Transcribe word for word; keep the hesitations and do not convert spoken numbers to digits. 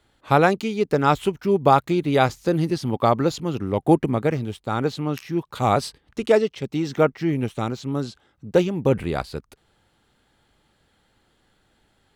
حالانٛکہِ یہِ تناسب چھُ باقی ریاستن ہٕنٛدِس مُقابلَس منٛز لۄکُٹ، مگر ہندوستانَس منٛز چھُ یہِ خاص تِکیازِ چھتیس گڑھ چھُ ہندوستانَس منٛز دٔہِم بٔڑ ریاست۔